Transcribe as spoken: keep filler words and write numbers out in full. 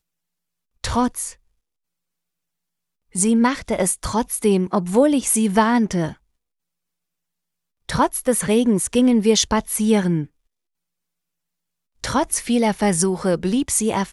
Trotz. Sie machte es trotzdem, obwohl ich sie warnte. Trotz des Regens gingen wir spazieren. Trotz vieler Versuche blieb sie erfolgreich.